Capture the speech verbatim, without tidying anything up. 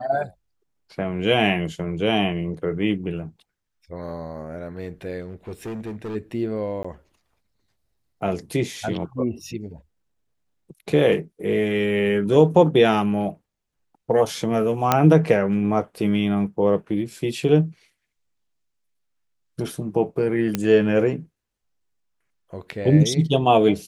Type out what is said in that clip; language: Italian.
Eh, Sei un genio, sei un genio, incredibile. Sono veramente un quoziente intellettivo Altissimo. altissimo. Ok, e dopo abbiamo prossima domanda che è un attimino ancora più difficile, giusto un po' per il genere. Ok. Come si chiamava il